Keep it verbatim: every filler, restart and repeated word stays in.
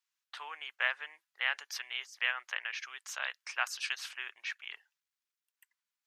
Tony Bevan lernte zunächst während seiner Schulzeit klassisches Flötenspiel.